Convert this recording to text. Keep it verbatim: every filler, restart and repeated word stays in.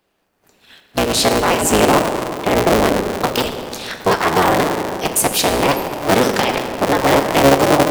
division by zero രണ്ട് one. Okay, അപ്പോൾ അതാണ് എക്സെപ്ഷൻ്റെ ഒരു കാര്യം. അപ്പോൾ നമ്മൾ എഴുതുമ്പോൾ